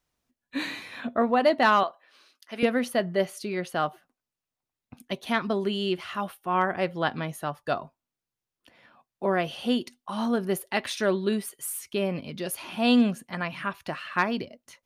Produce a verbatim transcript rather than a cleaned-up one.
Or what about, have you ever said this to yourself? I can't believe how far I've let myself go. Or I hate all of this extra loose skin. It just hangs and I have to hide it.